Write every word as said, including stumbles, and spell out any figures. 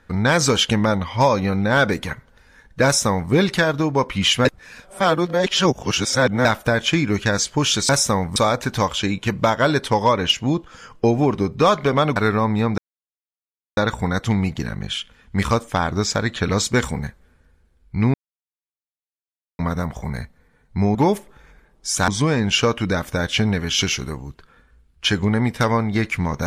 نذاش که من ها یا نه بگم. دستم ول کرد و با پیشمد فرود بکش و خوش سر دفترچه ای رو که از پشت دستم ساعت تاخچه ای که بغل تاغارش بود اوورد و داد به من و برای را میام در خونتون میگیرمش. میخواد فردا سر کلاس بخونه. نو اومدم خونه. مو گفت موضوع انشا تو دفترچه نوشته شده بود. چگونه میتوان یک مادر